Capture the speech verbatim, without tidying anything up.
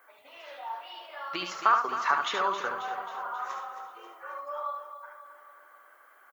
These families have children.